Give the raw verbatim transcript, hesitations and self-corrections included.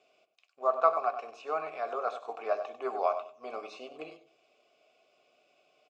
Guardò con attenzione e allora scoprì altri due vuoti, meno visibili,